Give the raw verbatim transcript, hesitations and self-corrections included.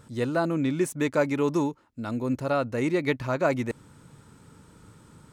ಎಲ್ಲನೂ ನಿಲ್ಲಿಸ್ಬೇಕಾಗಿರೋದು ನಂಗೊಂಥರ ಧೈರ್ಯಗೆಟ್ಟ್ ಹಾಗಾಗಿದೆ.